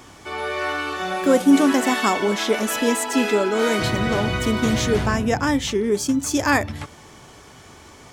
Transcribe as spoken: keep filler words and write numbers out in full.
各位听众大家好，我是 S B S 记者罗润陈龙，今天是八月二十日星期二。